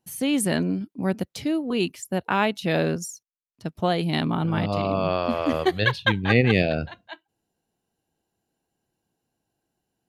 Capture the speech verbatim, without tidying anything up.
season were the two weeks that I chose to play him on my team. Oh, Minshew mania.